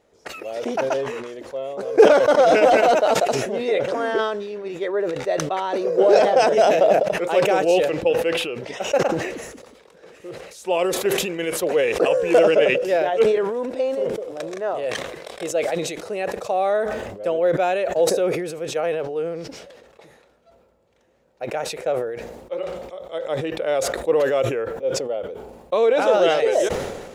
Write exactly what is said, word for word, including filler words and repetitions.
Last minute, you need a clown. You need a clown. You need to get rid of a dead body. Whatever. It's like the wolf in Pulp Fiction. Slaughter's fifteen minutes away. I'll be there in eight. Yeah. You guys need a room painted? Let me know. Yeah. He's like, I need you to clean out the car. Right. Don't worry about it. Also, here's a vagina balloon. I got you covered. I, I, I hate to ask, what do I got here? That's a rabbit. Oh, it is oh, a rabbit. Nice. Yeah.